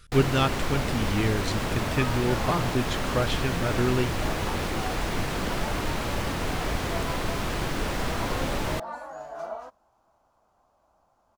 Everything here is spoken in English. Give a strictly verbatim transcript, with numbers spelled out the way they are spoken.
Would not twenty years of continual bondage crush him utterly?